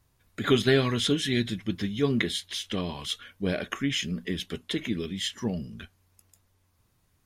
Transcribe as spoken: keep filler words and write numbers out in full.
Because they are associated with the youngest stars, where accretion is particularly strong.